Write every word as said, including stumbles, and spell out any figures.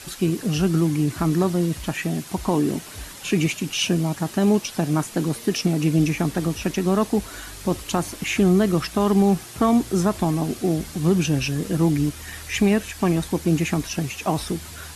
polskiej żeglugi handlowej w czasie pokoju. trzydzieści trzy lata temu, czternastego stycznia tysiąc dziewięćset dziewięćdziesiątego trzeciego roku, podczas silnego sztormu prom zatonął u wybrzeży Rugi. Śmierć poniosło pięćdziesiąt sześć osób.